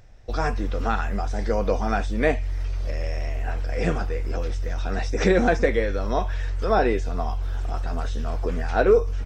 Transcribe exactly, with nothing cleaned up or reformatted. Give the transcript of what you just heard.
おかんっていうと、まあ今先ほどお話ね、えー、なんか絵まで用意して話してくれましたけれども、つまりその魂の奥にある